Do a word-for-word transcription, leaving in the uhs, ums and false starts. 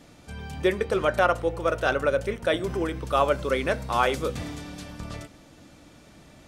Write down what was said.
திண்டுக்கல் வட்டார போக்குவரத்து அலுவலகத்தில் கையூட்டு ஒழிப்பு காவல்துறையினர் ஆய்வு.